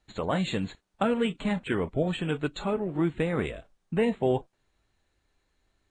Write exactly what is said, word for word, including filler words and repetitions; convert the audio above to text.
installations only capture a portion of the total roof area. Therefore,